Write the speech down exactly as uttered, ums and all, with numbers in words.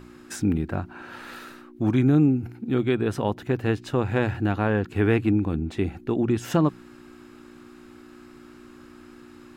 있습니다. 우리는 여기에 대해서 어떻게 대처해 나갈 계획인 건지, 또 우리 수산업